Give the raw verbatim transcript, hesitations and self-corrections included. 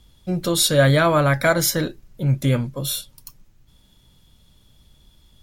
Quinto se hallaba la cárcel en tiempos.